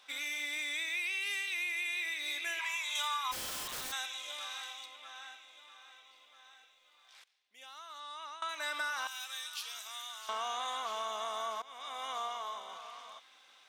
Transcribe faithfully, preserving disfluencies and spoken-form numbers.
میان مرج ها